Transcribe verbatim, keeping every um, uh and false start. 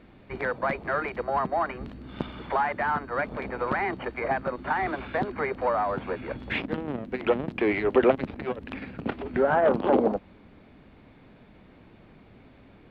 Here bright and early tomorrow morning. Fly down directly to the ranch if you have little time and spend three or four hours with you. Sure, I'd be glad to here, but let me see what drive thing.